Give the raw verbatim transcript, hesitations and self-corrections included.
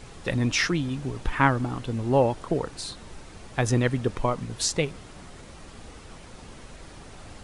and intrigue were paramount in the law courts, as in every department of state.